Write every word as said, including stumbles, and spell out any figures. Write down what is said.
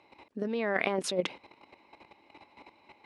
The mirror answered,